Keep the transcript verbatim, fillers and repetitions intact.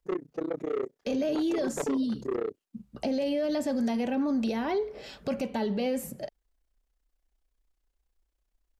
¿Qué es lo que...? He leído, sí. He leído de la Segunda Guerra Mundial, porque tal vez